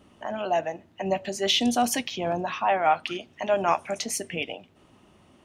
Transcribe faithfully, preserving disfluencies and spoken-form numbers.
and eleven, and their positions are secure in the hierarchy and are not participating.